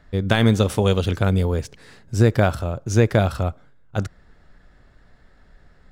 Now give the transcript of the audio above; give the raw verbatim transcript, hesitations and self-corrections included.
Diamonds are forever של קניה ווסט. זה ככה, זה ככה.